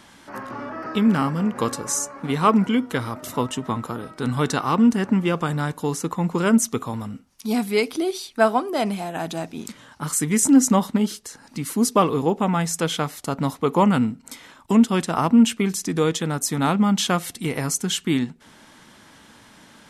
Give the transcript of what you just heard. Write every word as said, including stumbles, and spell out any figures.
Im Namen Gottes. Wir haben Glück gehabt, Frau Chupankare, denn heute Abend hätten wir beinahe große Konkurrenz bekommen. Ja, wirklich? Warum denn, Herr Rajabi? Ach, Sie wissen es noch nicht. Die Fußball-Europameisterschaft hat noch begonnen. Und heute Abend spielt die deutsche Nationalmannschaft ihr erstes Spiel.